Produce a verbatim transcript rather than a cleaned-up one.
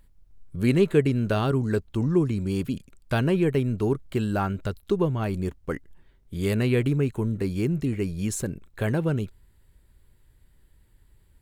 வினைகடிந் தாருள்ளத் துள்ளொளி மேவி தனையடைந் தோர்க்கெல்லாந் தத்துவமாய் நிற்பள் எனையடிமை கொண்ட ஏந்திழை ஈசன் கணவனைக்